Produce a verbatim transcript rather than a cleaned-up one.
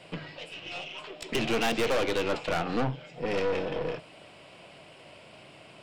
Il giornale di Roma che era l'altro anno, eh,